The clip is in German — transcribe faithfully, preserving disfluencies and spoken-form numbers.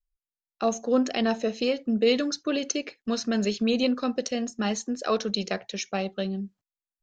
Aufgrund einer verfehlten Bildungspolitik muss man sich Medienkompetenz meistens autodidaktisch beibringen.